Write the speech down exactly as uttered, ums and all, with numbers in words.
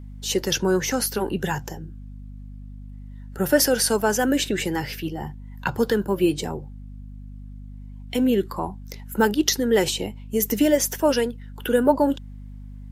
się też moją siostrą i bratem. Profesor Sowa zamyślił się na chwilę, a potem powiedział: Emilko, w magicznym lesie jest wiele stworzeń, które mogą